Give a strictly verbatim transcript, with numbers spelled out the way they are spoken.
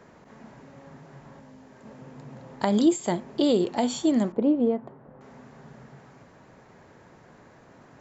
алиса эй афина привет